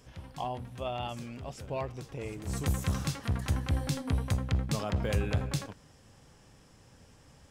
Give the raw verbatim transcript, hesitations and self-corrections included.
of um, of Sport the Tale. Me rappelle